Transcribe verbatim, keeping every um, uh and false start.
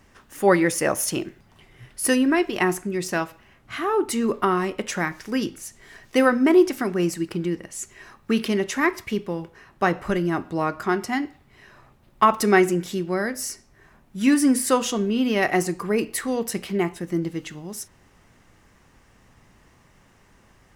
for your sales team. So you might be asking yourself, how do I attract leads? There are many different ways we can do this. We can attract people by putting out blog content, optimizing keywords, using social media as a great tool to connect with individuals,